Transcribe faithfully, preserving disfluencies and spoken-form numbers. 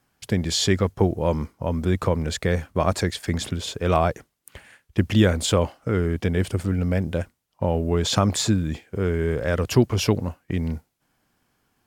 fuldstændig sikker på, om, om vedkommende skal varetægtsfængsles eller ej. Det bliver han så øh, den efterfølgende mandag, og øh, samtidig øh, er der to personer, en